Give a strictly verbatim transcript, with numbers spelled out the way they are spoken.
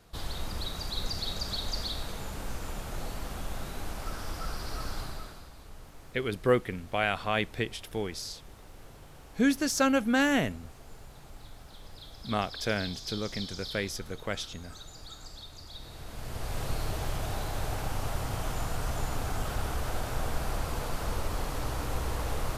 It was broken by a high-pitched voice. "Who's the Son of Man?" Mark turned to look into the face of the questioner.